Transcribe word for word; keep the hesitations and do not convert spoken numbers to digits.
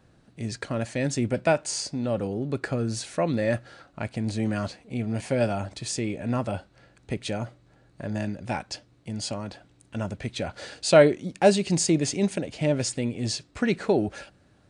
is kind of fancy, but that's not all, because from there I can zoom out even further to see another picture, and then that inside another picture. So as you can see, this infinite canvas thing is pretty cool.